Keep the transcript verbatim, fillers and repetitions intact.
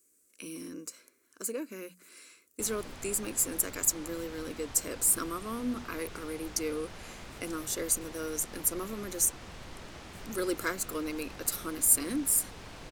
And I was like, okay, these are all, these make sense. I got some really, really good tips. Some of them I already do, and I'll share some of those, and some of them are just really practical and they make a ton of sense.